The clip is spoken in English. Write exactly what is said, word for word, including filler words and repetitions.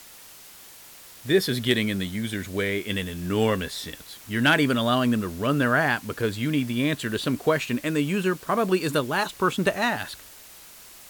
This is getting in the user's way in an enormous sense. You're not even allowing them to run their app because you need the answer to some question and the user probably is the last person to ask.